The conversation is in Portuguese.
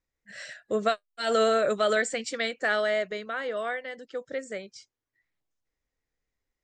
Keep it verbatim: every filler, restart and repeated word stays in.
O valor, o valor sentimental é bem maior, né, do que o presente.